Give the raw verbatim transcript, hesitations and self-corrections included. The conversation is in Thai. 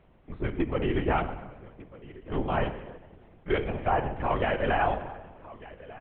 รู้สึกผิดพอดีหรือยังรู้ไหมเรื่องทางกายเป็นข่าวใหญ่ไปแล้ว